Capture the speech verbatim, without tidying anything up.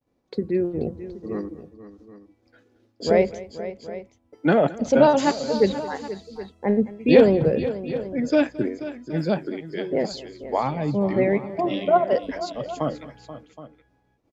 to do, right? Right, right. No, it's about having a good time and feeling yeah, good. Yeah, yeah, exactly, exactly, exactly. Yes, yes. Why well, do very cool. Love it. It's not fun. Fun, fun.